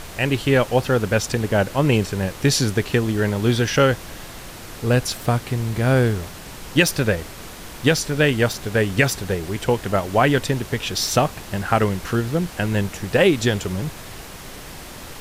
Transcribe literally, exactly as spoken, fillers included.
Andy here, author of the best Tinder guide on the internet. This is the Kill You're in a Loser show. Let's fucking go. Yesterday, yesterday, yesterday, yesterday, we talked about why your Tinder pictures suck and how to improve them. And then today, gentlemen,